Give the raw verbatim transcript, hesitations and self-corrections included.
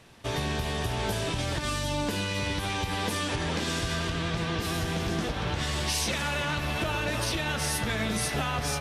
Shut up on adjustments,